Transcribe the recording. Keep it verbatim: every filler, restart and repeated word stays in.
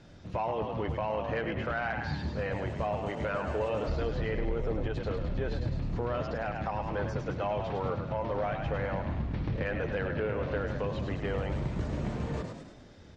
Followed, we followed heavy tracks, and we followed, we found blood associated with them, just to, just for us to have confidence that the dogs were on the right trail and that they were doing what they were supposed to be doing.